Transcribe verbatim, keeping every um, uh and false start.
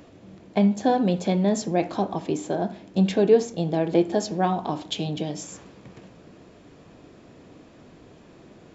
enter maintenance record officer introduced in the latest round of changes